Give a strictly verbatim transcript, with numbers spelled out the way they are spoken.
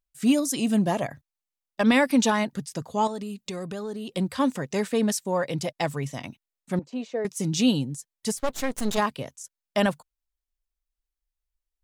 feels even better. American Giant puts the quality, durability, and comfort they're famous for into everything, from t-shirts and jeans to sweatshirts and jackets, and of course,